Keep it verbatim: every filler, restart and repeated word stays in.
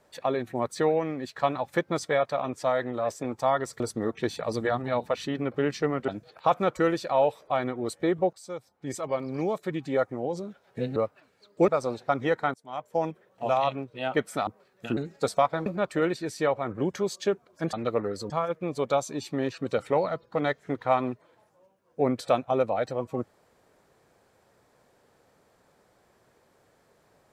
alle Informationen. Ich kann auch Fitnesswerte anzeigen lassen, Tages, alles möglich. Also wir haben hier auch verschiedene Bildschirme drin. Hat natürlich auch eine U S B-Buchse, die ist aber nur für die Diagnose. Mhm. Und also ich kann hier kein Smartphone laden, okay. ja. Gibt's eine ja. Das Fachhemd. Und natürlich ist hier auch ein Bluetooth-Chip und andere Lösungen enthalten, sodass ich mich mit der Flow-App connecten kann und dann alle weiteren Funktionen